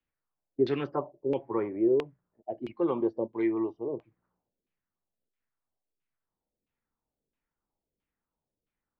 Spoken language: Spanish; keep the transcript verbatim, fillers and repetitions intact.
Y eso no está como prohibido. Aquí en Colombia están prohibidos los zoológicos.